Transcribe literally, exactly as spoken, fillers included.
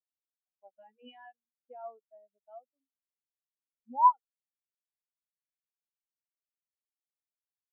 पता नहीं यार क्या होता है, बताओ तुम। मौत।